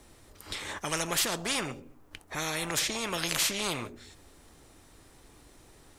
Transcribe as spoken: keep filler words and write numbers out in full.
אבל המשאבים האנושיים, הרגשיים,